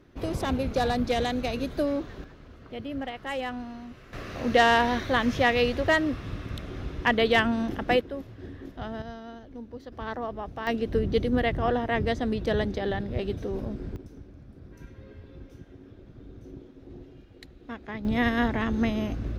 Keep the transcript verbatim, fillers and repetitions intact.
Itu sambil jalan-jalan kayak gitu. Jadi mereka yang udah lansia kayak gitu kan ada yang apa itu uh, lumpuh separuh apa-apa gitu. Jadi mereka olahraga sambil jalan-jalan kayak gitu. Makanya rame.